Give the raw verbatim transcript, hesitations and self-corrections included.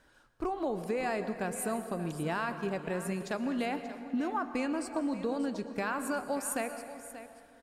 Promover a educação familiar que represente a mulher não apenas como dona de casa ou sexo,